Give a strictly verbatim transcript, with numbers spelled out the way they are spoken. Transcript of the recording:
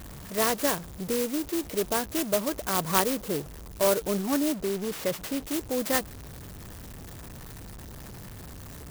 राजा देवी की कृपा के बहुत आभारी थे और उन्होंने देवी षष्ठी की पूजा